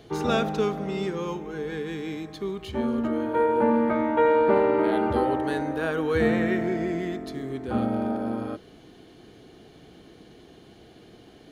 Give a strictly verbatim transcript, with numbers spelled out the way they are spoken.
What's left of me away to children and old men that wait to die.